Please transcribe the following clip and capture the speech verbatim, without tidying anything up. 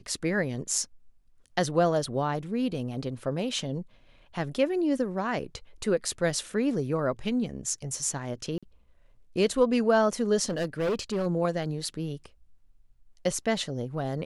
experience, as well as wide reading and information, have given you the right to express freely your opinions in society, it will be well to listen a great deal more than you speak, especially when,